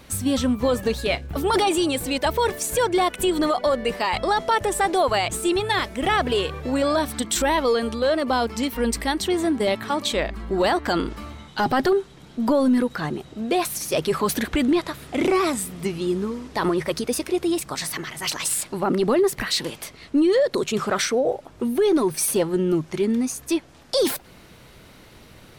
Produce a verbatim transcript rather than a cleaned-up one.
в свежем воздухе. В магазине «Светофор» все для активного отдыха. Лопата садовая, семена, грабли. We love to travel and learn about different countries and their culture. Welcome. А потом голыми руками, без всяких острых предметов. Раздвинул. Там у них какие-то секреты есть, кожа сама разошлась. Вам не больно, спрашивает? Нет, очень хорошо. Вынул все внутренности и в